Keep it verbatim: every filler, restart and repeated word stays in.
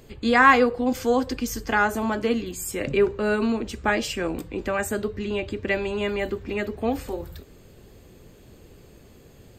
E ah, o conforto que isso traz é uma delícia. Eu amo de paixão. Então essa duplinha aqui pra mim é a minha duplinha do conforto.